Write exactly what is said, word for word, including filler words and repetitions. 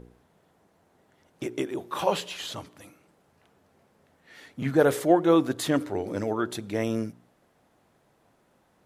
It, it, it'll cost you something. You've got to forego the temporal in order to gain